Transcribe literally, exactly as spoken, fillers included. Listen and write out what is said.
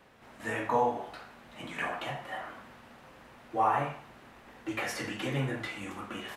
They're gold, and you don't get them. Why? Because to be giving them to you would be to